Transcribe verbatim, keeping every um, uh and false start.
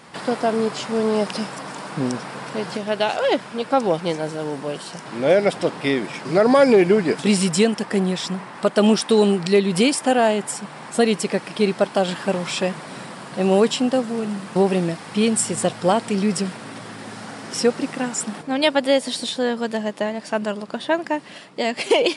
Что там ничего нету. Mm. Эти года. Ой, никого не назову больше. Наверное, Статкевич. Нормальные люди. Президента, конечно. Потому что он для людей старается. Смотрите, как, какие репортажи хорошие. И мы очень довольны. Вовремя пенсии, зарплаты людям. Все прекрасно. Но мне падаецца, што шлыя года гэта Александр Лукашенко.